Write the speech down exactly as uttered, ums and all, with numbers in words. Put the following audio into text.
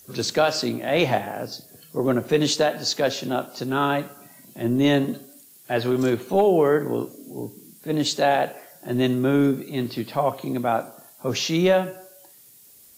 discussing Ahaz. We're going to finish that discussion up tonight, and then as we move forward, we'll, we'll finish that and then move into talking about Hoshea